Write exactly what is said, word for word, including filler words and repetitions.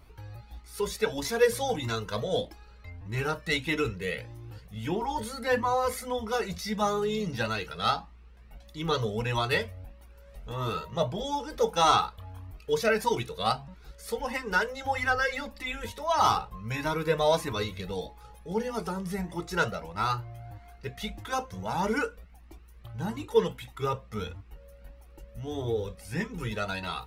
そしておしゃれ装備なんかも狙っていけるんで、よろずで回すのが一番いいんじゃないかな。今の俺はね。うん。まあ、防具とか、おしゃれ装備とか、その辺何にもいらないよっていう人は、メダルで回せばいいけど、俺は断然こっちなんだろうな。で、ピックアップ悪っ。何このピックアップ。もう、全部いらないな。